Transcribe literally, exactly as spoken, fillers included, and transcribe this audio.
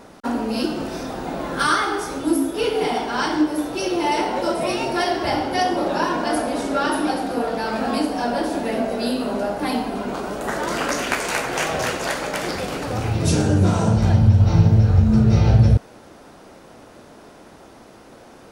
आज मुश्किल है आज मुश्किल है तो फिर कल बेहतर होगा, बस विश्वास मत छोड़ना, भविष्य अवश्य बेहतरीन होगा। Thank you.